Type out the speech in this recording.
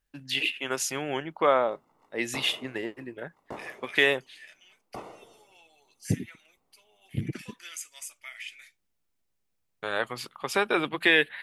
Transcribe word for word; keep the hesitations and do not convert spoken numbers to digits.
destino, assim, um único a, a existir nele, né? É, eu acho Porque, que é muito. Seria muito. Muita arrogância da nossa parte, né? é, com, com certeza, porque